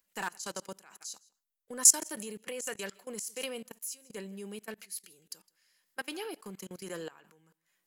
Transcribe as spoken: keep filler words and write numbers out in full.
traccia dopo traccia, una sorta di ripresa di alcune sperimentazioni del new metal più spinto. Ma veniamo ai contenuti dell'album.